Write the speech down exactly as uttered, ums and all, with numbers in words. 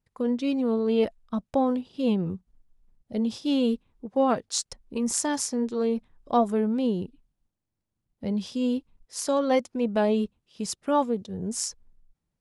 continually upon him, and he watched incessantly over me. And he so led me by his providence,